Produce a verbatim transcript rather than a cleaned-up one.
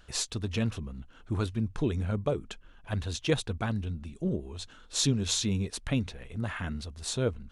to the gentleman who has been pulling her boat, and has just abandoned the oars soon as seeing its painter in the hands of the servant.